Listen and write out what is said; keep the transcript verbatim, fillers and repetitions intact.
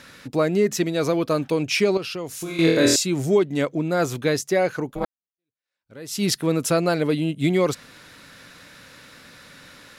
планете. Меня зовут Антон Челышев, и сегодня у нас в гостях руководитель Российского национального ю- юниорского